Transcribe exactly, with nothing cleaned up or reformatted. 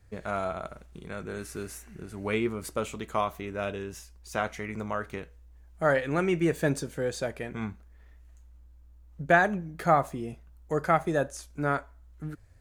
Uh, you know, there's this there's a wave of specialty coffee that is saturating the market. All right, and let me be offensive for a second. Mm. Bad coffee, or coffee that's not